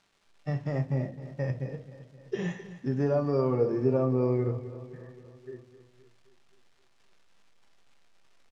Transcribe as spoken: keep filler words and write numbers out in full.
Estoy tirando duro, estoy tirando duro.